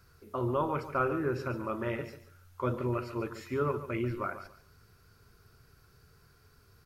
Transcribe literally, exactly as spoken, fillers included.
El nou estadi de Sant Mamés contra la selecció del País Basc.